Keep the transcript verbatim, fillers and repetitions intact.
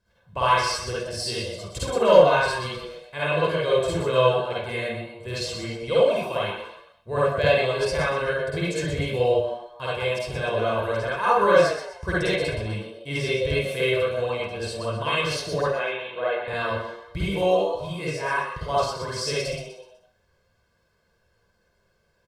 by split decision. So two and oh last week, and I'm looking to go two and oh again this week. The only fight worth betting on this calendar, Dimitri Bivol against Canelo Alvarez. Now, Alvarez, predictably, is a big favorite going into this one. minus four ninety right now. Bivol, he is at plus three sixty.